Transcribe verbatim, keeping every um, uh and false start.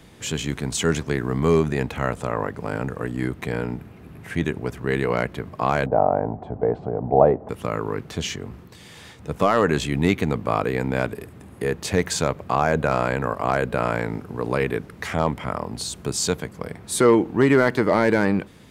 Says you can surgically remove the entire thyroid gland, or you can treat it with radioactive iodine to basically ablate the thyroid tissue. The thyroid is unique in the body in that it, it takes up iodine or iodine-related compounds specifically. So radioactive iodine